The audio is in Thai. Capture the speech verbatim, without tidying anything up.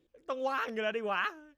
ต้องว่างอยู่แล้วดิวะ